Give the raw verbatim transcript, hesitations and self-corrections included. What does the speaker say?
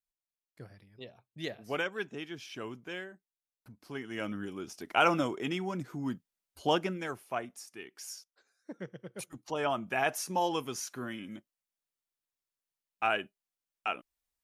Go ahead, Ian. Yeah. Yes. Whatever they just showed there, completely unrealistic. I don't know anyone who would plug in their fight sticks to play on that small of a screen. I, I don't.